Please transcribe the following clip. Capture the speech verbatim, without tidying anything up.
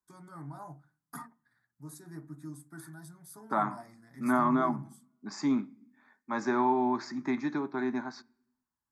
Então, normal, você vê, porque os personagens não são tá. normais, né? Eles não, não. Bônus. Sim, mas eu entendi teu tua linha de raciocínio.